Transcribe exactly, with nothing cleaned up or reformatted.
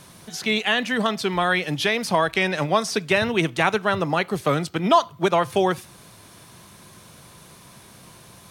Andrew Hunter-Murray and James Harkin, and once again we have gathered around the microphones, but not with our fourth